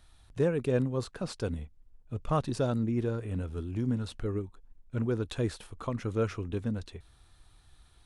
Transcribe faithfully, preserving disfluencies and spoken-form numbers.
There again was Castany, a partisan leader in a voluminous peruke, and with a taste for controversial divinity.